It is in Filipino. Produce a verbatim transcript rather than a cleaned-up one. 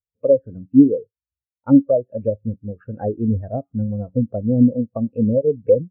presyo ng fuel. Ang price adjustment motion ay iniharap ng mga kumpanya noong pang Enero twenty